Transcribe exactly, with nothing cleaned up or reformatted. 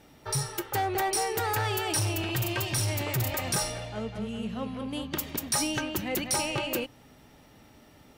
तमन्ना यही है अभी हमने जी भर के